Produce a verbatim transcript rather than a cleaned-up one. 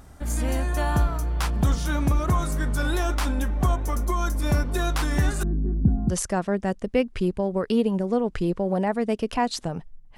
Discovered that the big people were eating the little people whenever they could catch them.